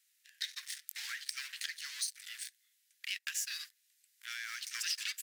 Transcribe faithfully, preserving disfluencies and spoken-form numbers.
Boah, ich glaube, ich krieg hier Husten, Eve. Achso. Ja, ja, ich glaube schon.